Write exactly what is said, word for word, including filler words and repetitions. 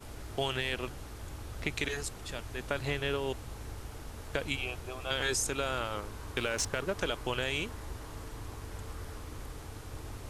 poner qué quieres escuchar de tal género y él de una vez te la, te la descarga, te la pone ahí